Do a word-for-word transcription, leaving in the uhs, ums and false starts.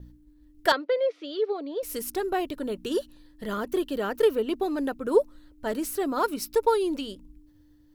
Company సీఈఓని system బయటకు నెట్టి, రాత్రికి రాత్రి వెళ్లిపొమ్మన్నప్పుడు పరిశ్రమ విస్తుపోయింది.